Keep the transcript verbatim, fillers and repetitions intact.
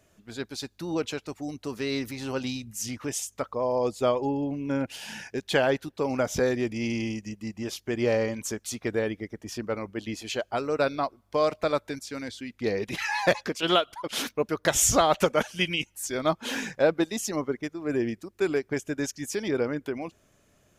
Per esempio, se tu a un certo punto visualizzi questa cosa, un, cioè hai tutta una serie di, di, di, di esperienze psichedeliche che ti sembrano bellissime, cioè, allora no, porta l'attenzione sui piedi, ecco, ce l'ha proprio cassata dall'inizio, no? È bellissimo perché tu vedevi tutte le, queste descrizioni veramente molto